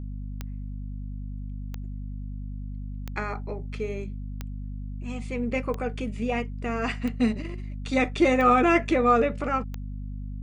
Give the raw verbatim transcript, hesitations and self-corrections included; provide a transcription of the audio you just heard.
Ah, ok. Eh, se mi becco qualche zietta chiacchierona che vuole proprio